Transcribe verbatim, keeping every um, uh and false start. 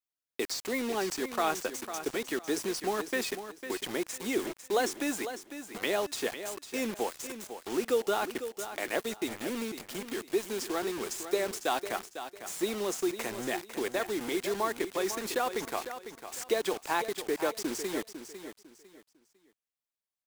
It streamlines your processes to make your business more efficient, which makes you less busy. Mail checks, invoices, legal documents, and everything you need to keep your business running with Stamps dot com. Seamlessly connect with every major marketplace and shopping cart. Schedule package pickups and see your